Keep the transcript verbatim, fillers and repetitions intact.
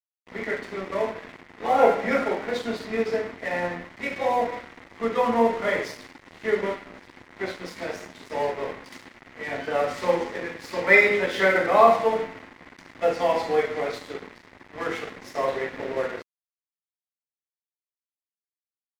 a week or two ago. A lot of beautiful Christmas music and people who don't know Christ hear what Christmas message is all about. And uh, so it's a way to share the gospel, but it's also a way for us to worship and celebrate the Lord as